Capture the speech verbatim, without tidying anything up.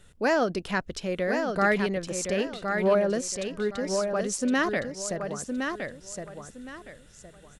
Well, Decapitator, well, guardian Decapitator, of the state, guardian royalist, of the state, Brutus, royalist, what is the matter? Said what one. What is the matter? Said one.